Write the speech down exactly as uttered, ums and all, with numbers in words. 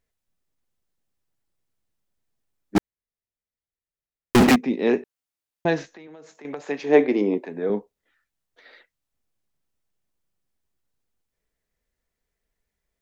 É, mas tem, umas, tem bastante regrinha, entendeu?